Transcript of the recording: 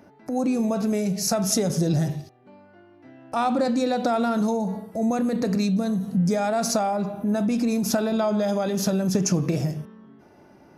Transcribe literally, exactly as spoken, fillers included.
पूरी उम्मत में सबसे अफजल हैं। आप रज़ी अल्लाह ताला अन्हो उम्र में तकरीबन ग्यारह साल नबी करीम सल्लल्लाहु अलैहि वसल्लम से छोटे हैं।